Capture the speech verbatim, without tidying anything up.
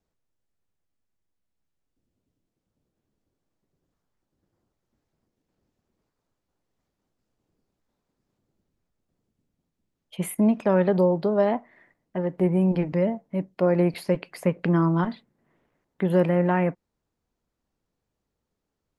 Kesinlikle öyle doldu ve evet dediğin gibi hep böyle yüksek yüksek binalar, güzel evler